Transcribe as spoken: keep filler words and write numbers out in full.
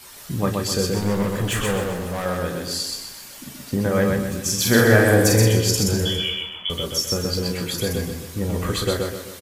like you said, the more controlled environment is, you know, it's, it's very advantageous to me. So that's, that is an interesting, you know, perspective.